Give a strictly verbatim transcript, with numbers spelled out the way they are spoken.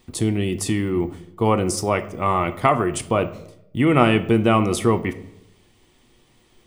opportunity to go ahead and select uh, coverage. But you and I have been down this road before.